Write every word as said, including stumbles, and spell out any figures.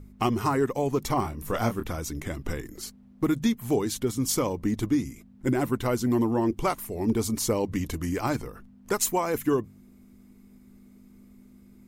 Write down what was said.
I'm hired all the time for advertising campaigns. But a deep voice doesn't sell B two B, and advertising on the wrong platform doesn't sell B two B either. That's why if you're a